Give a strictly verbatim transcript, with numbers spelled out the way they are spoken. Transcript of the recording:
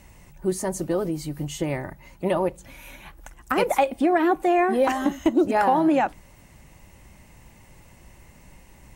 whose sensibilities you can share. You know, it's... it's I, if you're out there, yeah, yeah. call me up.